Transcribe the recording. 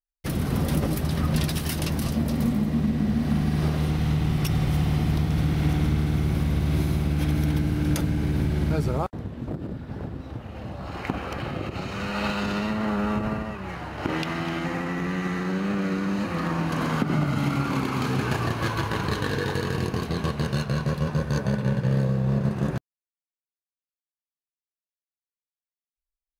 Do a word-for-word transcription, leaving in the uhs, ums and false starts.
هذا